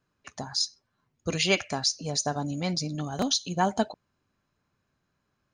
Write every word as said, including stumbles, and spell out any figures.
projectes i esdeveniments innovadors i d'alta qualitat.